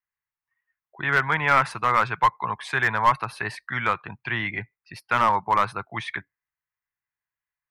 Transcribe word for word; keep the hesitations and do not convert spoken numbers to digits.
Kui veel mõni aasta tagasi pakkunuks selline vastasseis küllalt intriigi, siis tänavu pole seda kuskilt